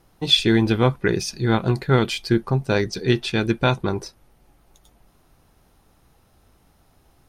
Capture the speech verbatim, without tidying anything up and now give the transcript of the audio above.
Issue in the workplace, you are encouraged to contact the H R department.